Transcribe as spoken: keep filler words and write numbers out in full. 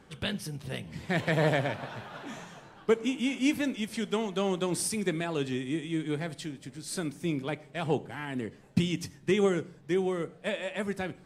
Benson thing. But even if you don't, don't, don't sing the melody, you, you have to, to do something like Errol Garner, Pete. They were, they were every time,